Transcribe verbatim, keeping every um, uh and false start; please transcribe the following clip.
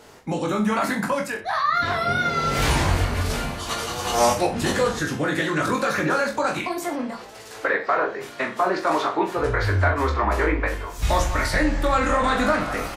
莫等牛大神客气。Oh, chicos, se supone que hay unas rutas geniales por aquí. Un segundo. Prepárate. En P A L estamos a punto de presentar nuestro mayor invento. Os presento al roboayudante.